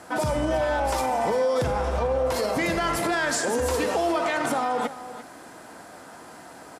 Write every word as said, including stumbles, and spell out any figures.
Oh ja, oh ja. Vielen Dank, Splash. Das ist die Obergänsehaut.